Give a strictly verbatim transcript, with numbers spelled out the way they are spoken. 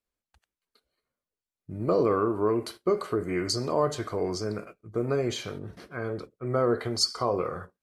Miller wrote book reviews and articles in "The Nation" and "American Scholar".